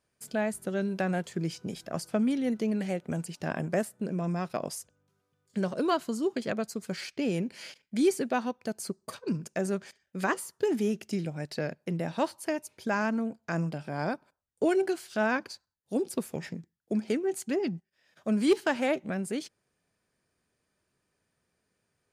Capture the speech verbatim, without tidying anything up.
Dienstleisterin dann natürlich nicht. Aus Familiendingen hält man sich da am besten immer mal raus. Noch immer versuche ich aber zu verstehen, wie es überhaupt dazu kommt. Also was bewegt die Leute in der Hochzeitsplanung anderer, ungefragt rumzufuschen? Um Himmels Willen. Und wie verhält man sich,